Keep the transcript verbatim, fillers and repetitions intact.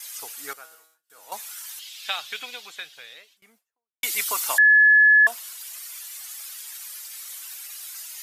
계속 이어가도록 하죠. 자, 교통정보센터의 임초희 리포터.